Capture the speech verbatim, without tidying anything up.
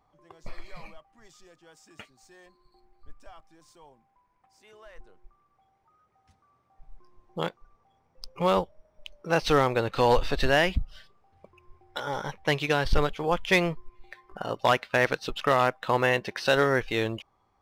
I say, yo, we appreciate your assistance, see? We talk to you soon. See you later. Right. Well, that's where I'm going to call it for today. Uh, thank you guys so much for watching. Uh, like, favourite, subscribe, comment, et cetera if you enjoy.